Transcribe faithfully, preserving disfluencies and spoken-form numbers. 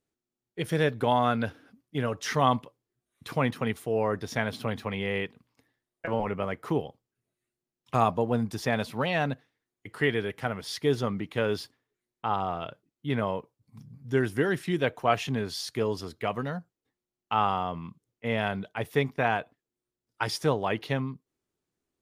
if it had gone, you know, Trump twenty twenty-four, DeSantis twenty twenty-eight, everyone would have been like, cool. Uh, but when DeSantis ran, it created a kind of a schism because, uh, you know, there's very few that question his skills as governor. Um, and I think that I still like him